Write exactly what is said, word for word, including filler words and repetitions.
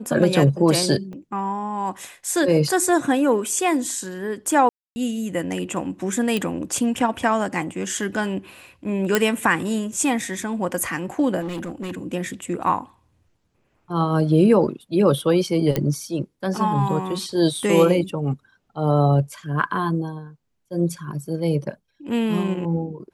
怎么样的那种故事。人哦，是，对，这是很有现实教育意义的那种，不是那种轻飘飘的感觉，是更嗯有点反映现实生活的残酷的那种那种电视剧哦。啊、也有也有说一些人性，但是很多就哦，是说那对，种呃查案啊、侦查之类的。然嗯。后